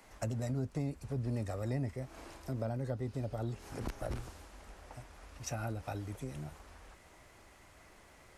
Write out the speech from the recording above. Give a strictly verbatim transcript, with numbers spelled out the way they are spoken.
අද බැලුවොත් ඉපදුනේ ගවලෙනක බලන්න අපේ තියෙන පල්ලි පල්ලි විශාල පල්ලි තියෙනවා.